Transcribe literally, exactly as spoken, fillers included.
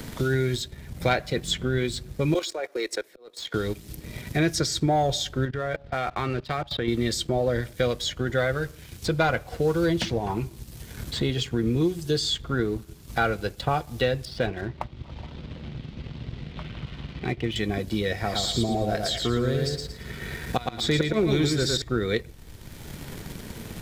screws, flat tip screws, but most likely it's a Phillips screw. And it's a small screwdriver uh, on the top, so you need a smaller Phillips screwdriver. It's about a quarter inch long. So you just remove this screw out of the top dead center. That gives you an idea how, how small, small that, that screw is. is. Um, so you don't lose this screw. It